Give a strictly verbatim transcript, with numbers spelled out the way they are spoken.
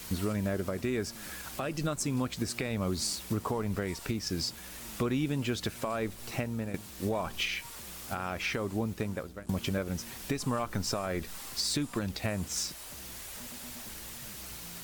was running out of ideas. I did not see much of this game. I was recording various pieces, but even just a five, ten minute watch uh, showed one thing that was very much in evidence. This Moroccan side, super intense.